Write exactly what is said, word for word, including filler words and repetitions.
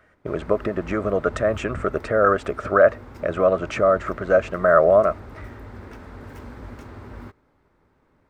He was booked into juvenile detention for the terroristic threat, as well as a charge for possession of marijuana.